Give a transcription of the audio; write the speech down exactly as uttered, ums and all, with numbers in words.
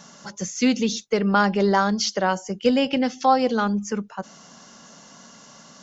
auch das südlich der Magellanstraße gelegene Feuerland zur Patrouille.